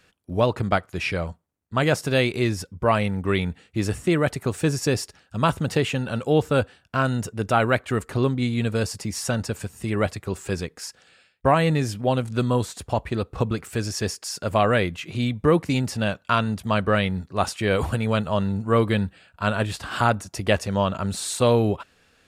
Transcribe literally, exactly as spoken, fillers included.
Welcome back to the show. My guest today is Brian Greene. He's a theoretical physicist, a mathematician, an author, and the director of Columbia University's Center for Theoretical Physics. Brian is one of the most popular public physicists of our age. He broke the internet and my brain last year when he went on Rogan, and I just had to get him on. I'm so